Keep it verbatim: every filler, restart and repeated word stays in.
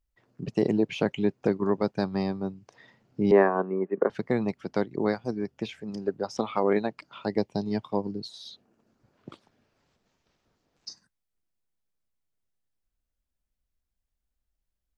بتقلب شكل التجربة تمامًا، يعني تبقى فاكر إنك في طريق واحد وتكتشف إن اللي بيحصل حوالينك حاجة تانية خالص.